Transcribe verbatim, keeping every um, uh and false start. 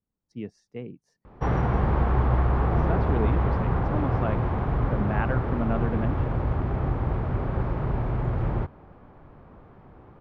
estates. So that's really interesting. It's almost like the matter from another dimension.